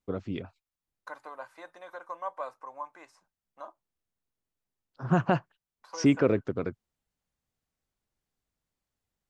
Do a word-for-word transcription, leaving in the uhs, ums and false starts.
Geografía. Cartografía tiene que ver con mapas por One Piece, ¿no? Puede Sí, ser. correcto, correcto.